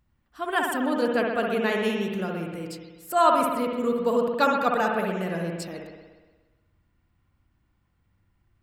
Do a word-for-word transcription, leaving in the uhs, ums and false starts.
हमरा समुद्र तट पर गेनाइ नहि नीक लगैत अछि। सभ स्त्री पुरुष बहुत कम कपड़ा पहिरने रहैत छथि।